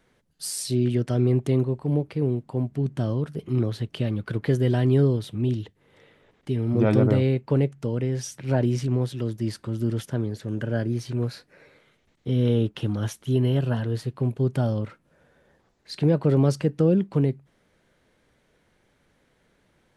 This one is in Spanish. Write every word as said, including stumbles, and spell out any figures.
Sí, yo también tengo como que un computador de no sé qué año, creo que es del año dos mil. Tiene un Ya, ya montón veo. de conectores rarísimos, los discos duros también son rarísimos. Eh, ¿qué más tiene de raro ese computador? Es que me acuerdo más que todo el conector